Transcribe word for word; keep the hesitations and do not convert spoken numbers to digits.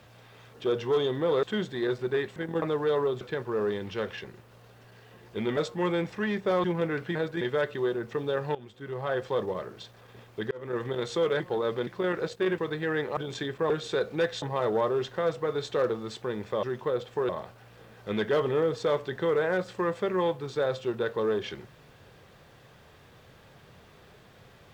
Judge William Miller, Tuesday as the date for on the railroad's temporary injunction. In the Midwest, more than three thousand two hundred people have been evacuated from their homes due to high floodwaters. The governor of Minnesota people have been declared a state for the hearing urgency for set next to high waters caused by the start of the spring thaw request for a thaw. And the governor of South Dakota asked for a federal disaster declaration.